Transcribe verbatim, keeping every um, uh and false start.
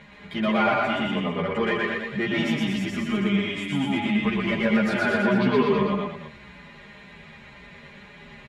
Chinovatti, collaboratore dell'I S I, Istituto di Studi di Politica Internazionale. Buongiorno.